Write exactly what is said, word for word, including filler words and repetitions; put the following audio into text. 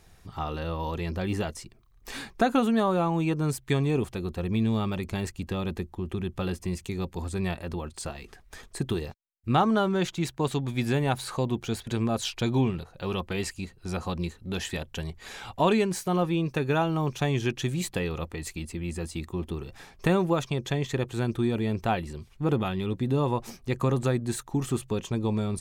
ale o orientalizacji. Tak rozumiał ją jeden z pionierów tego terminu, amerykański teoretyk kultury palestyńskiego pochodzenia Edward Said. Cytuję. Mam na myśli sposób widzenia wschodu przez pryzmat szczególnych, europejskich, zachodnich doświadczeń. Orient stanowi integralną część rzeczywistej europejskiej cywilizacji i kultury. Tę właśnie część reprezentuje orientalizm, werbalnie lub ideowo, jako rodzaj dyskursu społecznego mający